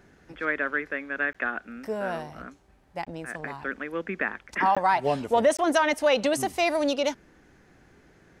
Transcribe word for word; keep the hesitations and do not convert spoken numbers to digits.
Enjoyed everything that I've gotten. Good. So, um, that means I, a lot. I certainly will be back. All right. Wonderful. Well, this one's on its way. Do us a favor when you get